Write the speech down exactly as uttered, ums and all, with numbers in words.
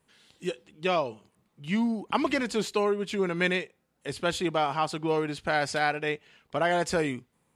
Yo, you. I'm gonna get into a story with you in a minute, especially about House of Glory this past Saturday. But I gotta tell you,